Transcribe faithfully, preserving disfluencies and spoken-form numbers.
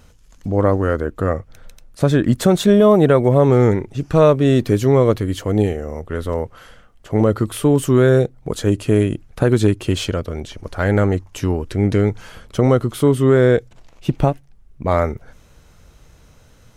뭐라고 해야 될까? 사실 이천칠 년이라고 하면 힙합이 대중화가 되기 전이에요. 그래서 정말 극소수의 뭐 제이케이, 타이거 제이케이씨라든지 뭐 다이나믹 듀오 등등 정말 극소수의 힙합만